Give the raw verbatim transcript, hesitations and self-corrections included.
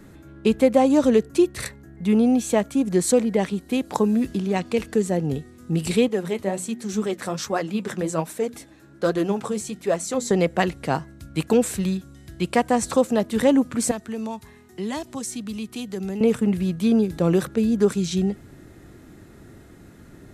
était d'ailleurs le titre d'une initiative de solidarité promue il y a quelques années. Migrer devrait ainsi toujours être un choix libre, mais en fait, dans de nombreuses situations, ce n'est pas le cas. Des conflits, des catastrophes naturelles ou plus simplement l'impossibilité de mener une vie digne dans leur pays d'origine